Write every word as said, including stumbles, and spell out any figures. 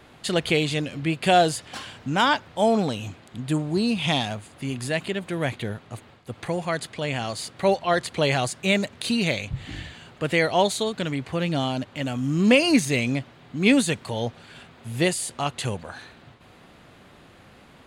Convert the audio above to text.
occasion, because not only do we have the executive director of the Pro Arts Playhouse, Pro Arts Playhouse in Kihei, but they are also going to be putting on an amazing musical this October.